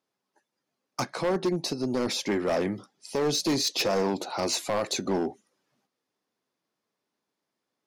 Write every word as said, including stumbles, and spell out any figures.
According to the nursery rhyme, Thursday's child has far to go.